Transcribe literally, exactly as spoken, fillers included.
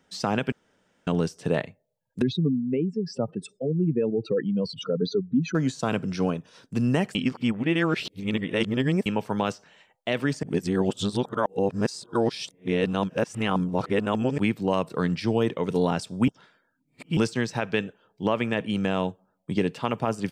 Sign up a list today. There's some amazing stuff that's only available to our email subscribers, so be sure you sign up and join. The next you're going to get an email from us every single we've loved or enjoyed over the last week. Listeners have been loving that email. We get a ton of positive